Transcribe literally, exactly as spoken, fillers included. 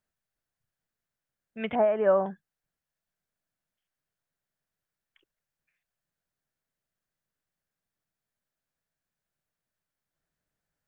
متهيألي اه.